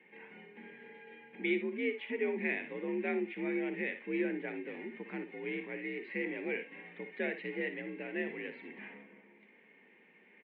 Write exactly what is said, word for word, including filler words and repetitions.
미국이 최룡해 노동당 중앙위원회 부위원장 등 북한 고위관리 세 명을 독자 제재 명단에 올렸습니다.